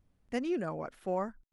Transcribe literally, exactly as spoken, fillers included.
Then you know what for.